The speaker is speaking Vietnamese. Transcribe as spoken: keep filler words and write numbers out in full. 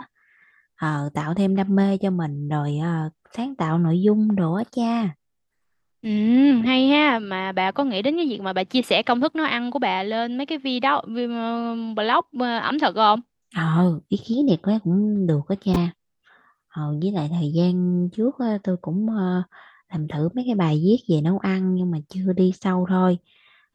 ờ, tạo thêm đam mê cho mình rồi ờ, sáng tạo nội dung đồ á cha. Ừ, hay ha, mà bà có nghĩ đến cái việc mà bà chia sẻ công thức nấu ăn của bà lên mấy cái video vi- ờ, blog ờ, ẩm thực không? Ờ, ý kiến này có cũng được á cha. Ờ, với lại thời gian trước á, tôi cũng ờ, làm thử mấy cái bài viết về nấu ăn nhưng mà chưa đi sâu thôi.